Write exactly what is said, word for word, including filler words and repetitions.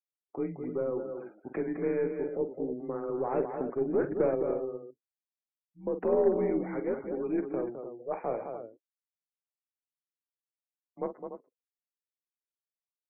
قيمة وكلمات وحب ومع- وعزف وجوات بقى، مطاوي وحاجات مغرفة وصراحة.